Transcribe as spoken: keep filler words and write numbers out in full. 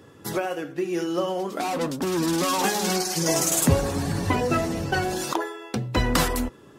Rather be alone, rather be alone.